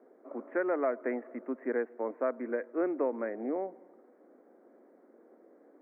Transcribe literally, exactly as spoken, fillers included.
cu celelalte instituții responsabile în domeniu